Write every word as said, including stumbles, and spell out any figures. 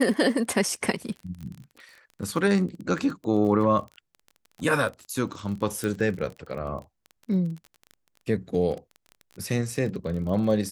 確かに。うん、それが結構俺は嫌だって強く反発するタイプだったから、うん。結構先生とかにもあんまり